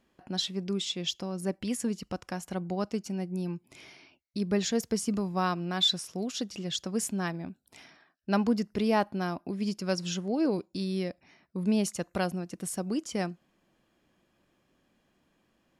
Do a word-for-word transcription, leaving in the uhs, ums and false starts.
наши ведущие, что записывайте подкаст, работайте над ним. И большое спасибо вам, наши слушатели, что вы с нами. Нам будет приятно увидеть вас вживую и вместе отпраздновать это событие.